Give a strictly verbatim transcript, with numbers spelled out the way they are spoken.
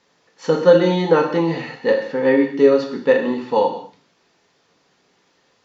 Certainly nothing that fairy tales prepared me for.